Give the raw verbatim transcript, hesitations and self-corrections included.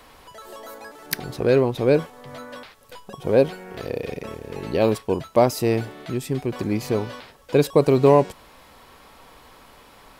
Vamos a ver, vamos a ver. Vamos a ver. Eh, yardas por pase. Yo siempre utilizo tres cuatro drops.